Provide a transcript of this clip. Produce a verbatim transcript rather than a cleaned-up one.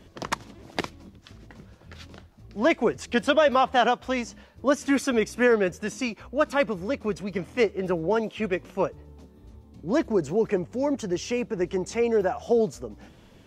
Liquids. Could somebody mop that up, please? Let's do some experiments to see what type of liquids we can fit into one cubic foot. Liquids will conform to the shape of the container that holds them.